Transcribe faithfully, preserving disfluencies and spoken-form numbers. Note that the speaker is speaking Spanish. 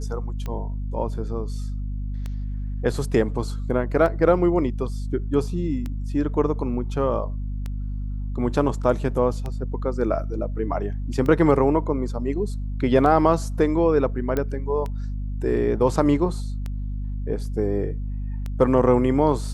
agradecer mucho todos esos esos tiempos, que eran, que eran, que eran muy bonitos. Yo, yo sí, sí recuerdo con mucha, con mucha nostalgia todas esas épocas de la, de la primaria. Y siempre que me reúno con mis amigos, que ya nada más tengo de la primaria, tengo de dos amigos, este, pero nos reunimos